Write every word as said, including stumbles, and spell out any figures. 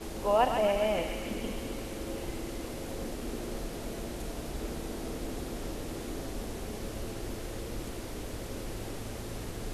Agora é...